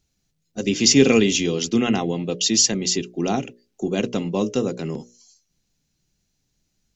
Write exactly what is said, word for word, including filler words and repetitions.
Edifici religiós d'una nau amb absis semicircular cobert amb volta de canó.